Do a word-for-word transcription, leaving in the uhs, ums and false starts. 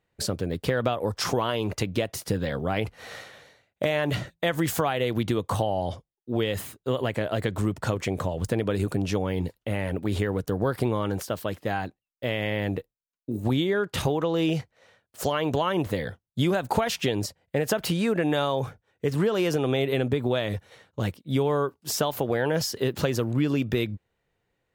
something they care about or trying to get to there, right? And every Friday we do a call with like a like a group coaching call with anybody who can join, and we hear what they're working on and stuff like that. And we're totally flying blind there. You have questions, and it's up to you to know. It really isn't made in a big way. Like your self-awareness, it plays a really big